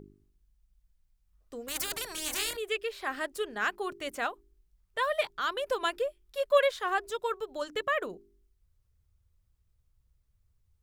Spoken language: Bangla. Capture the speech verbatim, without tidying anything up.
তুমি যদি নিজেই নিজেকে সাহায্য না করতে চাও, তাহলে আমি তোমাকে কী করে সাহায্য করব বলতে পারো?